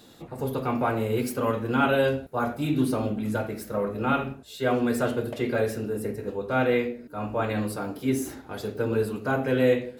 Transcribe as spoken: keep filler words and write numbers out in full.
A fost o campanie extraordinară, partidul s-a mobilizat extraordinar și am un mesaj pentru cei care sunt în secție de votare. Campania nu s-a închis, așteptăm rezultatele